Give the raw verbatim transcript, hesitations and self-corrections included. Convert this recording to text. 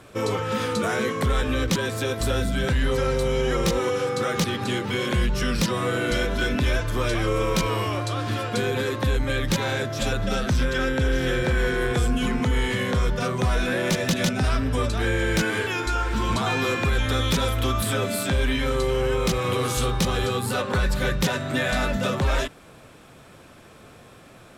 На экране бесится зверью. Братик, не бери чужое, это не твое. Впереди мелькает чья-то жизнь. Не мы отдавали, не нам губи. Мало в этот раз тут все всерьез. Душу твою забрать хотят, не отдавай.